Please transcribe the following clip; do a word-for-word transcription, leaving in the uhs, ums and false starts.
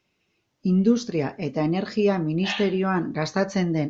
Industria eta Energia ministerioan gastatzen den